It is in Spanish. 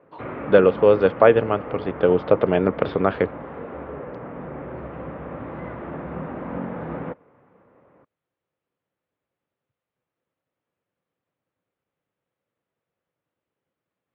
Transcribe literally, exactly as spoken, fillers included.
de los juegos de Spider-Man, por si te gusta también el personaje.